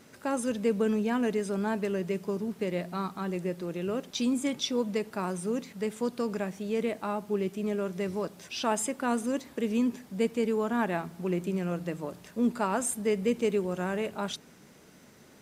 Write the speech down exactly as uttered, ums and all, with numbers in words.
cazuri de bănuială rezonabilă de corupere a alegătorilor, cincizeci și opt de cazuri de fotografiere a buletinelor de vot, șase cazuri privind deteriorarea buletinelor de vot, un caz de deteriorare a